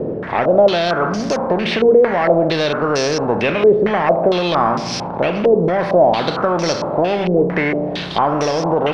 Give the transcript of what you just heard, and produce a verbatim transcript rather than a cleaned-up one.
அதனால் ரொம்ப டென்ஷனோடே வாழ வேண்டியதாக இருக்குது. இந்த ஜெனரேஷனில் ஆட்கள் எல்லாம் ரொம்ப மோசம். அடுத்தவங்களை கோபம் மூட்டி அவங்கள வந்து